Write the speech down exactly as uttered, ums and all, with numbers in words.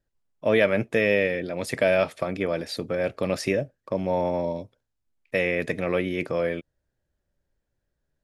Obviamente la música de Daft Punk igual es súper conocida como eh, tecnológico. El...